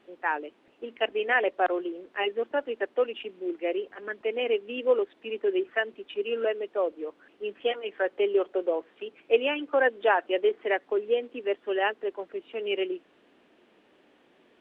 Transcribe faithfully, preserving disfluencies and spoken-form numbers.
occidentale. Il cardinale Parolin ha esortato i cattolici bulgari a mantenere vivo lo spirito dei santi Cirillo e Metodio, insieme ai fratelli ortodossi, e li ha incoraggiati ad essere accoglienti verso le altre confessioni religiose.